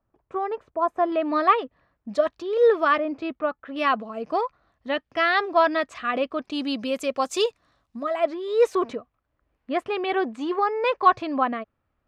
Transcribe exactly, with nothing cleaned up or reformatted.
Electronics पसलले मलाई जटिल वारेन्टी प्रक्रिया भएको र काम गर्न छाडेको टिभी बेचेपछि मलाई रिस उठ्यो। यसले मेरो जीवन नै कठिन बनायो।